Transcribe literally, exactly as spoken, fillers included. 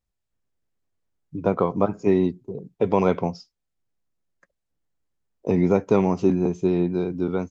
D'accord, ben, c'est une très bonne réponse. Exactement, c'est c'est de, de